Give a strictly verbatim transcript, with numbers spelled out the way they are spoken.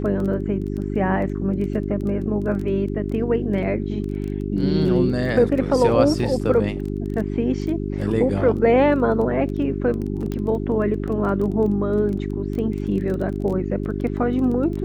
acompanhando as redes sociais, como eu disse, até mesmo o Gaveta, tem o Ei Nerd. E hum, o Nerd, foi o que ele falou, eu assisto o, o também. Pro... Você assiste? É legal. O problema não é que, foi, que voltou ali para um lado romântico, sensível da coisa, é porque foge muito